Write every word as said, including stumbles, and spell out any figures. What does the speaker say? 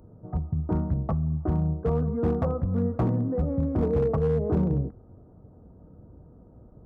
'Cause you're a pretty lady.